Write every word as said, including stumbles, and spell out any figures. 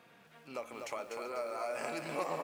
I'm not gonna try that anymore.